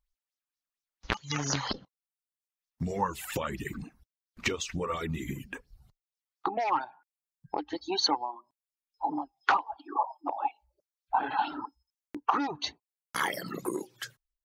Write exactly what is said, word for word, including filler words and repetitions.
More fighting. Just what I need. Gamora, what took you so long? Oh my god, you're all annoying. Groot! I am Groot.